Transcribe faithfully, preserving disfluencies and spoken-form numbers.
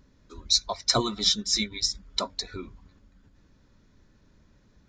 Of television series Doctor Who.